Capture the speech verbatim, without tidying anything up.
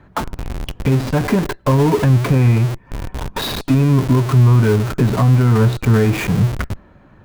A second O and K steam locomotive is under restoration.